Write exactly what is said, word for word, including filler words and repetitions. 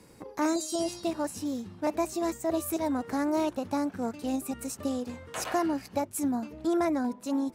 安心してほしい。私はそれすらも考えてタンクを建設している。しかもふたつも今のうちに